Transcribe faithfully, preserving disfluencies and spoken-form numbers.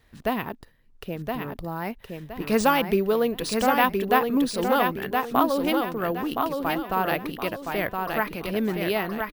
That came that reply came that because reply, I'd be willing to start after that moose alone and follow him for a week if I thought I could get a fair crack at him in the end.